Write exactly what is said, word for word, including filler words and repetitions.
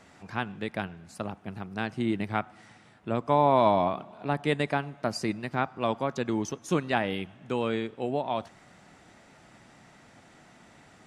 ท่านด้วยกันสลับกันทำหน้าที่นะครับแล้วก็หลักเกณฑ์ในการตัดสินนะครับเราก็จะดูส่วนใหญ่โดย overall